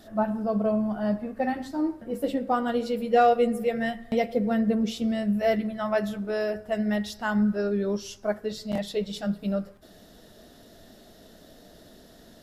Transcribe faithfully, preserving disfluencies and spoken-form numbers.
bardzo dobrą piłkę ręczną. Jesteśmy po analizie wideo, więc wiemy, jakie błędy musimy wyeliminować, żeby ten mecz tam był już praktycznie sześćdziesiąt minut.